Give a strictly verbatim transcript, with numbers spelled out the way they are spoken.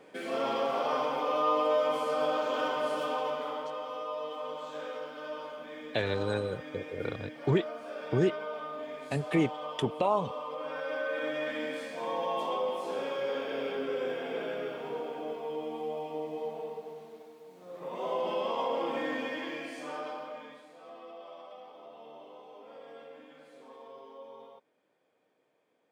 เออเออเอออุ้ยอุ้ยอังกฤษถูกต้อง